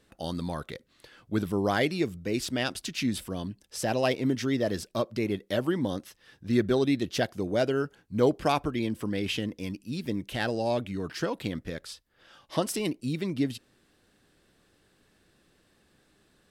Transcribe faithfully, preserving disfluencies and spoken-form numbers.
on the market. With a variety of base maps to choose from, satellite imagery that is updated every month, the ability to check the weather, know property information, and even catalog your trail cam pics, HuntStand even gives